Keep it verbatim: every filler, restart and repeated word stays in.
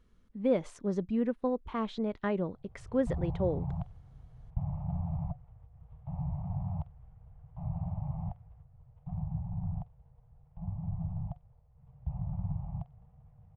This was a beautiful, passionate idyll, exquisitely told.